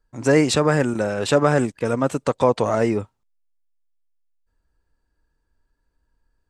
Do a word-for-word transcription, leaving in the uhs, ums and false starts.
زي شبه ال... شبه الكلمات التقاطع، ايوه.